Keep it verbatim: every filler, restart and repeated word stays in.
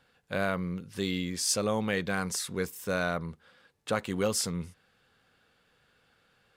um, the Salome dance with um, Jackie Wilson.